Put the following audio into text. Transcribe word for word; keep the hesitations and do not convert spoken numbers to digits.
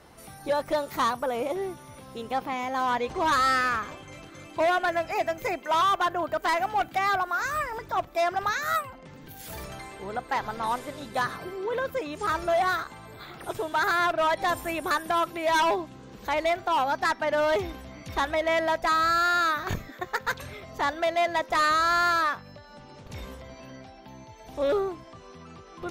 ยกเครื่องค้างไปเลยกินกาแฟรอดีกว่าเพราะว่ามันตั้งเอ็ดตั้งสิบรอบมาดูดกาแฟก็หมดแก้วแล้วมั้งมันจบเกมแล้วมั้งโอ้แล้วแปะมานอนกันอีกอ่ะอุ้ยแล้วสี่พันเลยอ่ะเอาทุนมาห้าร้อยจัดสี่พันดอกเดียวใครเล่นต่อก็จัดไปเลยฉันไม่เล่นแล้วจ้า ฉันไม่เล่นแล้วจ้า